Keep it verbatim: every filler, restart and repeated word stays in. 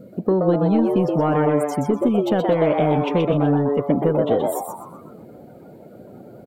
People would use these waters to visit each other and trade among different villages.